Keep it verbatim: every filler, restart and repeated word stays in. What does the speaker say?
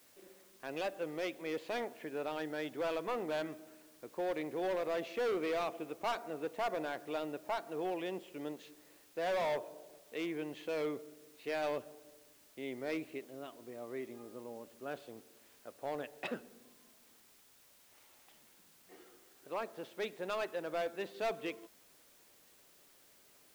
And let them make me a sanctuary, that I may dwell among them, according to all that I show thee, after the pattern of the tabernacle and the pattern of all the instruments thereof, even so shall ye make it. And that will be our reading of the Lord's blessing upon it. I'd like to speak tonight then about this subject.